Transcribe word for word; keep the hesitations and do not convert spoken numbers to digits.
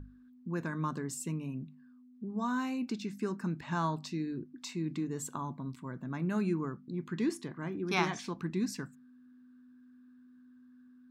with our mothers singing. Why did you feel compelled to to do this album for them? I know you were you produced it, right? You were yes. the actual producer.